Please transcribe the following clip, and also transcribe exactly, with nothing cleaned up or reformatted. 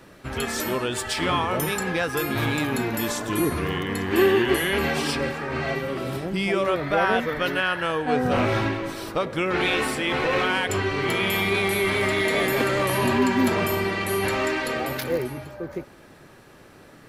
You're as charming as an eel, Mister Grinch. You're a bad banana with a, a greasy black peel. Hey, we should go take...